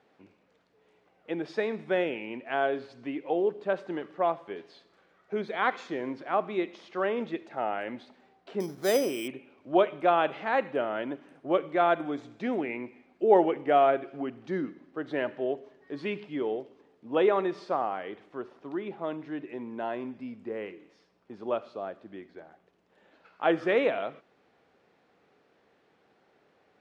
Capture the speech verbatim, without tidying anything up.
In the same vein as the Old Testament prophets, whose actions, albeit strange at times, conveyed what God had done, what God was doing, or what God would do. For example, Ezekiel lay on his side for three hundred ninety days, his left side to be exact. Isaiah